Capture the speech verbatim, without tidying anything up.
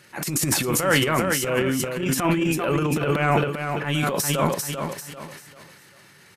acting since you were very young. So can you tell me a little bit about how you got started?